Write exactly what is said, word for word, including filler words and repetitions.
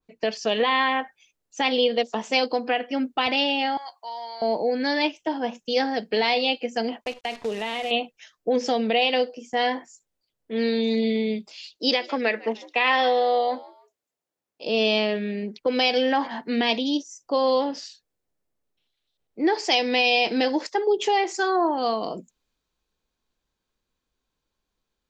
protector solar, salir de paseo, comprarte un pareo o uno de estos vestidos de playa que son espectaculares, un sombrero quizás, mm, ir a comer pescado, em, comer los mariscos. No sé, me, me gusta mucho eso,